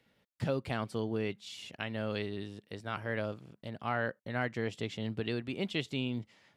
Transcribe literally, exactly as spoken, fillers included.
co-counsel, which I know is is not heard of in our in our jurisdiction, but it would be interesting